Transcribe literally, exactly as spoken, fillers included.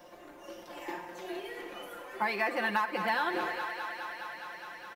Are you guys gonna knock it down?